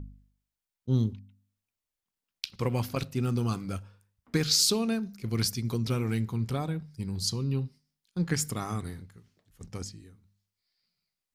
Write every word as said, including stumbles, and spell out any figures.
Mm. Provo a farti una domanda. Persone che vorresti incontrare o reincontrare in un sogno? Anche strane, anche di fantasia.